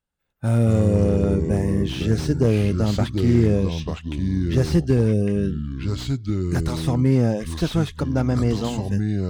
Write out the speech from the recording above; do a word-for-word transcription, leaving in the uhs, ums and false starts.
Euh, ben, j'essaie de, d'embarquer, euh, j'essaie de, j'essaie de la transformer, euh, faut que ça soit comme dans ma maison, en fait.